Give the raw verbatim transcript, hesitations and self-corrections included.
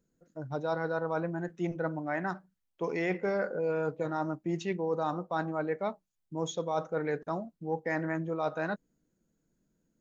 हजार हजार वाले मैंने तीन ड्रम मंगाए ना, तो एक अ, क्या नाम है, पीछे गोदाम है पानी वाले का, मैं उससे बात कर लेता हूँ, वो कैन वैन जो लाता है ना